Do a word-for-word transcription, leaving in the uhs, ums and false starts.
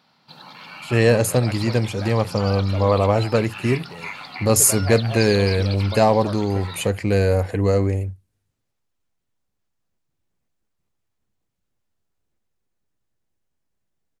هي اصلا جديده مش قديمه، فما ما بلعبهاش بقالي كتير. بس بجد ممتعه برضو بشكل حلو قوي يعني.